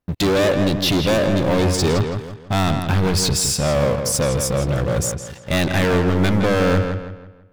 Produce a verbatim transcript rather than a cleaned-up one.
do it and achieve it, and you always do. Um, I was just so, so, so nervous. And I remember